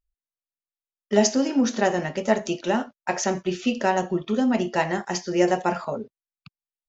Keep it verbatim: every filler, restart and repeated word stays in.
L'estudi mostrat en aquest article exemplifica la cultura americana estudiada per Hall.